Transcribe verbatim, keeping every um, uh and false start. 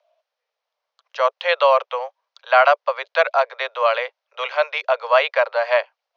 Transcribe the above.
ਚੌਥੇ ਦੌਰ ਤੋਂ ਲਾੜਾ ਪਵਿੱਤਰ ਅੱਗ ਦੇ ਦੁਆਲੇ ਦੁਲਹਨ ਦੀ ਅਗਵਾਈ ਕਰਦਾ ਹੈ।